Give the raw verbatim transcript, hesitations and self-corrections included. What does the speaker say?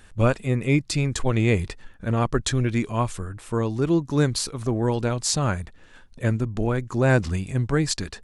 But in eighteen twenty-eight, an opportunity offered for a little glimpse of the world outside, and the boy gladly embraced it.